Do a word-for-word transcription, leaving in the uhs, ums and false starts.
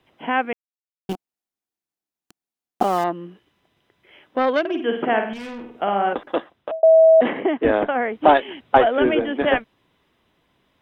having, um, well, let me just have you, uh, yeah. sorry, I, I but let me just have